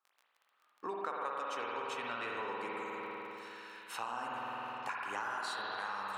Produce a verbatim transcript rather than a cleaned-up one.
Luka protočil oči nad jeho logikou. Fajn, tak já jsem rád,